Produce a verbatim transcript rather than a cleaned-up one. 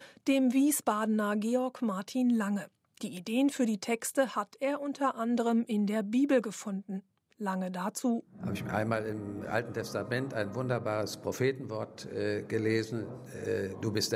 dem Wiesbadener Georg Martin Lange. Die Ideen für die Texte hat er unter anderem in der Bibel gefunden. Lange dazu. Habe ich einmal im Alten Testament ein wunderbares Prophetenwort äh, gelesen. Äh, du bist